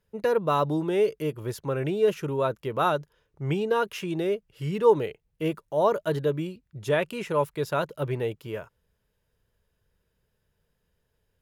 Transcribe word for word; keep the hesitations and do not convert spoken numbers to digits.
Painter बाबू में एक विस्मरणीय शुरुआत के बाद, मीनाक्षी ने हीरो में एक और अजनबी जैकी श्रॉफ़ के साथ अभिनय किया।